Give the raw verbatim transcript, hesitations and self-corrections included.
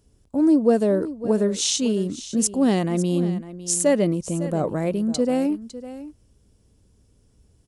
Only whether, Only whether, whether she, whether she Miss Gwen, I mean, Gwen, I mean, said anything said about anything writing about today? Writing today?